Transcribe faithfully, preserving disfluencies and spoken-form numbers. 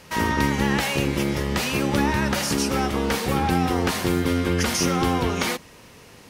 Beware this troubled world. Control.